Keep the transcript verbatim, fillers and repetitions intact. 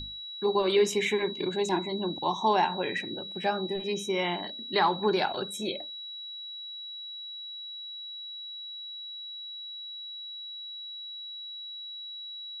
如果尤其是比如说想申请博后呀或者什么的，不知道你对这些了不了解？